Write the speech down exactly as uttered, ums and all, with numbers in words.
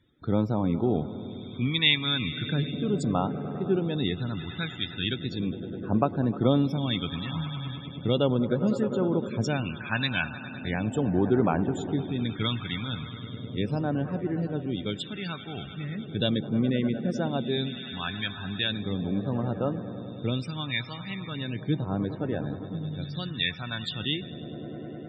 그런 상황이고 국민의힘은 극한 휘두르지 마. 휘두르면 예산은 못할 수 있어. 이렇게 지금 반박하는 그런 상황이거든요. 그러다 보니까 현실적으로 가장 가능한 양쪽 모두를 만족시킬 수 있는 그런 그림은 예산안을 합의를 해가지고 이걸 처리하고 네. 그 다음에 국민의힘이 퇴장하든 뭐 아니면 반대하는 그런 농성을 하던 그런 상황에서 해임 건의안을 그 다음에 처리하는 그러니까 선 예산안 처리